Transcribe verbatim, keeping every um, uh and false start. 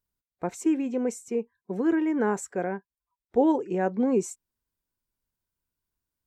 По всей видимости, вырыли наскоро. Пол и одну из